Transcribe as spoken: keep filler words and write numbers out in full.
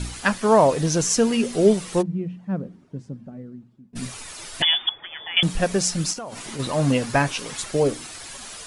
After all, it is a silly, old fogyish habit, this of diary keeping. And Pepys himself was only a bachelor spoiler.